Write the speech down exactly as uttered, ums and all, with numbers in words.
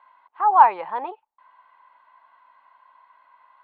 How are you, honey?